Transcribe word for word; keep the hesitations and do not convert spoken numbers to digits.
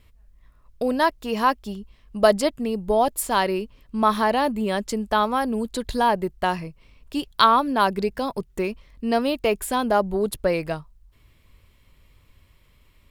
ਉਨ੍ਹਾਂ ਕਿਹਾ ਕਿ ਬਜਟ ਨੇ ਬਹੁਤ ਸਾਰੇ ਮਾਹਰਾਂ ਦੀਆਂ ਚਿੰਤਾਵਾਂ ਨੂੰ ਝੁਠਲਾ ਦਿੱਤਾ ਹੈ ਕਿ ਆਮ ਨਾਗਰਿਕਾਂ ਉੱਤੇ ਨਵੇਂ ਟੈਕਸਾਂ ਦਾ ਬੋਝ ਪਏਗਾ।